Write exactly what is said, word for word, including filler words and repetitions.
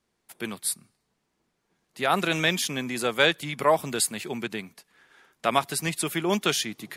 benutzen. Die anderen Menschen in dieser Welt, die brauchen das nicht unbedingt. Da macht es nicht so viel Unterschied. Die